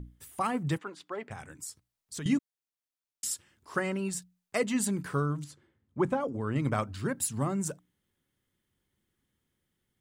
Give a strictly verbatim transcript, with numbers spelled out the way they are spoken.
five different spray patterns, so you crannies, edges, and curves without worrying about drips, runs,